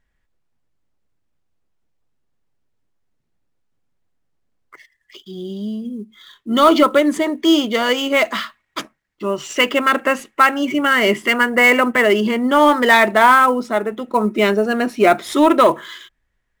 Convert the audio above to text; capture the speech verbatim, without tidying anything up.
Sí. No, yo pensé en ti, yo dije, "Ah, yo sé que Marta es panísima de este Mandelon, pero dije, no, la verdad, abusar de tu confianza se me hacía absurdo.